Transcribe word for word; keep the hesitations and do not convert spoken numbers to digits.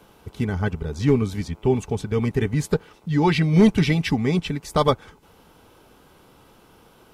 aqui na Rádio Brasil, nos visitou, nos concedeu uma entrevista e hoje, muito gentilmente, ele que estava